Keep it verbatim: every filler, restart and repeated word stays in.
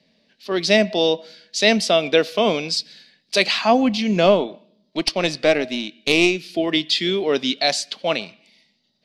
For example, Samsung, their phones, it's like, how would you know which one is better, the A forty-two or the S twenty?